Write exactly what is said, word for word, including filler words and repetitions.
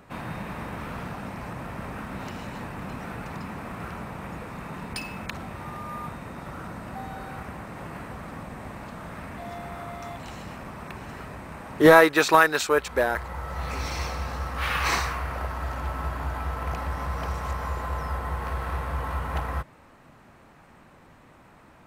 Yeah, you just line the switch back.